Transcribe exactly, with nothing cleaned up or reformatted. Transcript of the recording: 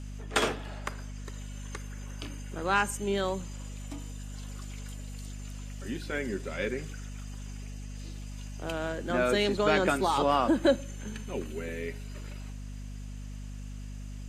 My last meal. Are you saying you're dieting? Uh, no, no I'm saying I'm going on, on slop. slop. No way.